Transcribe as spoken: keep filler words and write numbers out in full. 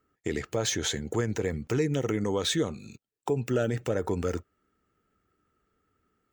El espacio se encuentra en plena renovación, con planes para convertir